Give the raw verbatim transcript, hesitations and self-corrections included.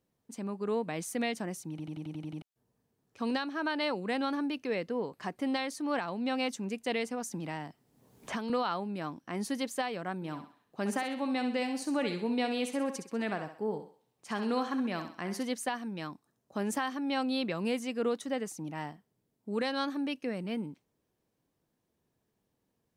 제목으로 말씀을 전했습니다. 경남 함안의 오랜원 한빛교회도 같은 날 이십구 명의 중직자를 세웠습니다. 장로 아홉 명, 안수집사 열한 명, 권사 일곱 명 등 이십칠 명이 새로 직분을 받았고 장로 한 명, 안수집사 한 명, 권사 한 명이 명예직으로 추대됐습니다. 오랜원 한빛교회는